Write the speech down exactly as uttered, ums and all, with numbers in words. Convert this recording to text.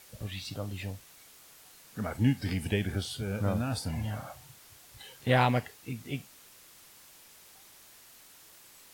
positie dan Dijon. Ja, maar hij heeft nu drie verdedigers uh, ja. naast hem. Ja, ja maar ik, ik,